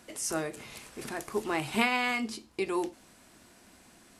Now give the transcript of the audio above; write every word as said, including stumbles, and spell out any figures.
So if I put my hand, it'll